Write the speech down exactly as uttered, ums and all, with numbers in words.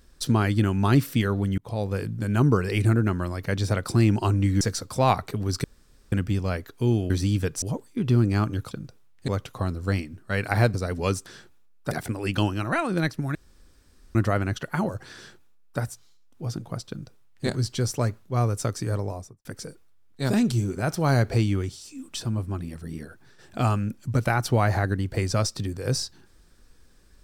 It's my, you know, my fear when you call the, the number, the eight hundred number, like I just had a claim on New Year's six o'clock. It was going to be like, oh, there's Eve. It's what were you doing out in your electric car in the rain, right? I had, because I was definitely going on a rally the next morning. I'm going to drive an extra hour. That wasn't questioned. Yeah. It was just like, wow, that sucks. You had a loss. Let's fix it. Yeah. Thank you. That's why I pay you a huge sum of money every year. Um, but that's why Hagerty pays us to do this.